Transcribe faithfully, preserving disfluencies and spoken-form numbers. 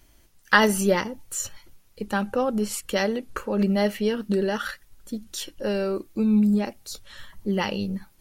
Asiat est un port d'escale pour les navires de l'Arctic Umiaq Line.